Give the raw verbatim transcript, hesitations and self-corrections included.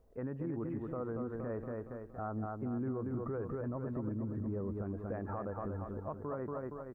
energy, which is solar in this case, um, in lieu of the grid. And obviously we need to be able to understand how that system operates.